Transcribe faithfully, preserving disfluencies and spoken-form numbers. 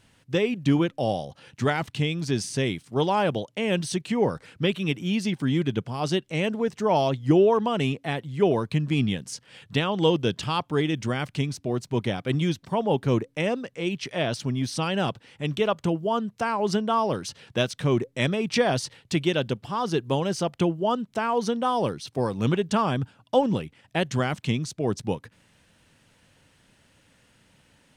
They do it all. DraftKings is safe, reliable, and secure, making it easy for you to deposit and withdraw your money at your convenience. Download the top-rated DraftKings Sportsbook app and use promo code M H S when you sign up and get up to one thousand dollars. That's code M H S to get a deposit bonus up to one thousand dollars for a limited time only at DraftKings Sportsbook.